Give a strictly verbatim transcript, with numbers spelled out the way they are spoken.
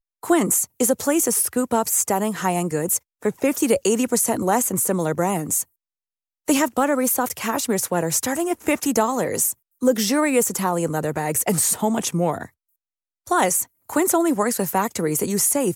Quince is a place to scoop up stunning high-end goods for fifty to eighty percent less than similar brands. They have buttery soft cashmere sweaters starting at fifty dollars, luxurious Italian leather bags, and so much more. Plus, Quince only works with factories that use safe,